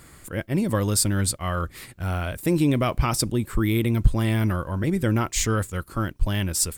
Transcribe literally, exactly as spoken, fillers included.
any of our listeners are uh, thinking about possibly creating a plan, or, or maybe they're not sure if their current plan is su-